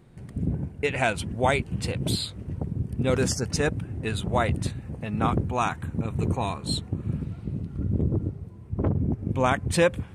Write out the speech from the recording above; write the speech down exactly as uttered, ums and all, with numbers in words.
It has white tips. Notice the tip is white and not black of the claws. Black tip